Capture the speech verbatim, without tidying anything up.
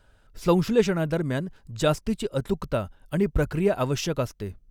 संश्लेषणादरम्यान जास्तीची अचूकता आणि प्रक्रिया आवश्यक असते.